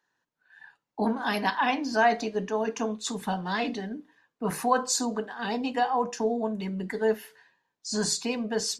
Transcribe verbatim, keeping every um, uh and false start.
Um eine einseitige Deutung zu vermeiden, bevorzugen einige Autoren den Begriff Systembesparer.